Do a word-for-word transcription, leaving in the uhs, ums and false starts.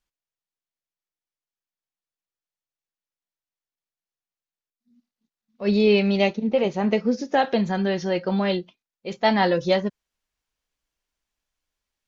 Oye, mira, qué interesante. Justo estaba pensando eso de cómo el, esta analogía se